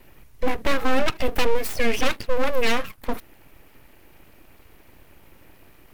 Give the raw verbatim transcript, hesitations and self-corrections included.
La parole est à Monsieur Jacques Mouniard pour